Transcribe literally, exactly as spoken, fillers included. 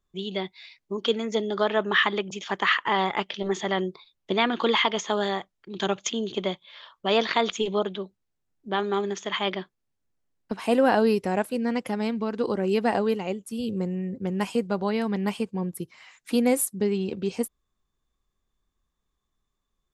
جديدة، ممكن ننزل نجرّب محل جديد فتح آآ أكل مثلًا، بنعمل كل حاجة سوا مترابطين كده، وعيال خالتي برضه باعمل معاهم نفس الحاجة. طب حلو قوي. تعرفي ان انا كمان برضو قريبة قوي لعيلتي من من ناحية بابايا ومن ناحية مامتي. في ناس بي... بيحس